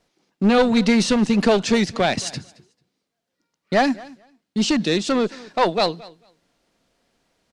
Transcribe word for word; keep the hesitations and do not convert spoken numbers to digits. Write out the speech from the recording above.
No, we do something called Truth Quest. Yeah? You should do. Some of, oh, well,